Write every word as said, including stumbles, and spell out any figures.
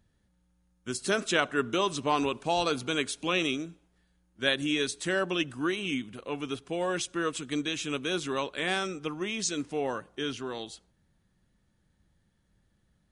This tenth chapter builds upon what Paul has been explaining, that he is terribly grieved over the poor spiritual condition of Israel and the reason for Israel's